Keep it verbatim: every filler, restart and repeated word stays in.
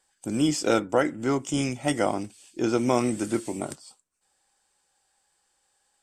The niece of Brightville King Hagon is among the diplomats.